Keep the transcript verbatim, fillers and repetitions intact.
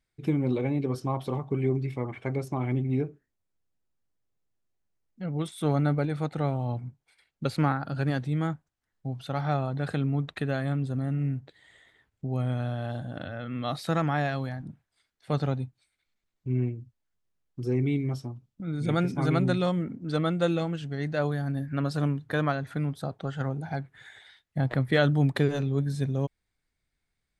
من الأغاني اللي بسمعها بصراحة كل يوم دي، فمحتاج أسمع أغاني جديدة. بص، هو انا بقالي فتره بسمع اغاني قديمه، وبصراحه داخل مود كده ايام زمان، ومأثره معايا قوي يعني الفتره دي. مم. زي مين مثلا؟ يعني زمان بتسمع زمان ده مين؟ اللي هو زمان ده اللي هو مش بعيد قوي، يعني احنا مثلا بنتكلم على ألفين وتسعتاشر ولا حاجه. يعني كان في ألبوم كده الويجز اللي هو